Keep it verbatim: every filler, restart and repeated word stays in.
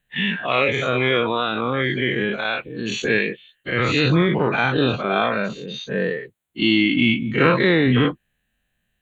Ay, ay, hermano, y liberar, este, pero sí es muy importante la palabra, este, y y creo que yo